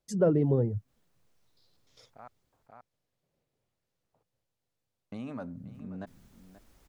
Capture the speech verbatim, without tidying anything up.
da Alemanha. Sim, mas, né?